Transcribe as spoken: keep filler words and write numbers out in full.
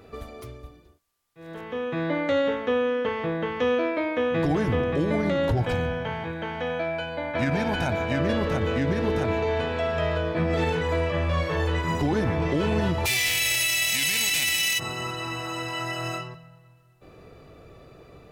ご縁応援貢献、夢の種、夢の種、夢の種、ご縁応援貢献、夢の種。